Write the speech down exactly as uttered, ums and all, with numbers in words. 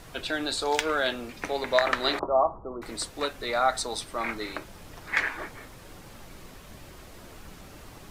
I'm going to turn this over and pull the bottom links off so we can split the axles from the